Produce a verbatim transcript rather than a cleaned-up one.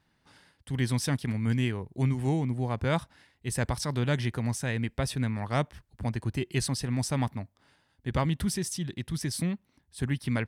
tous les anciens qui m'ont mené au, au nouveau, au nouveau rappeur. Et c'est à partir de là que j'ai commencé à aimer passionnément le rap, au point d'écouter essentiellement ça maintenant. Mais parmi tous ces styles et tous ces sons, celui qui m'a le